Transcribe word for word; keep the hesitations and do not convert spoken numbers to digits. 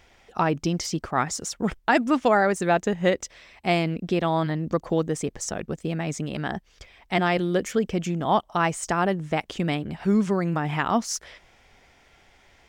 identity crisis right before I was about to hit and get on and record this episode with the amazing Emma. And I literally kid you not, I started vacuuming, hoovering my house